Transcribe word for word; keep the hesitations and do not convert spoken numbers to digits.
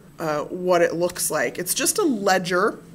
uh, what it looks like. It's just a ledger